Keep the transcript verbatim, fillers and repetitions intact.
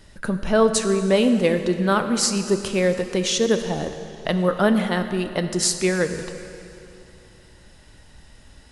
compelled to remain there, did not receive the care that they should have had, and were unhappy and dispirited.